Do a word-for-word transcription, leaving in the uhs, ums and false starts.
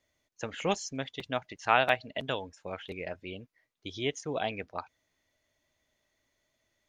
Zum Schluss möchte ich noch die zahlreichen Änderungsvorschläge erwähnen, die hierzu eingebracht wurden.